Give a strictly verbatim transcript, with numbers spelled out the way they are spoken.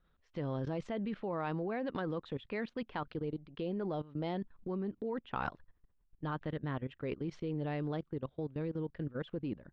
Still, as I said before, I am aware that my looks are scarcely calculated to gain the love of man, woman, or child. Not that it matters greatly, seeing that I am likely to hold very little converse with either.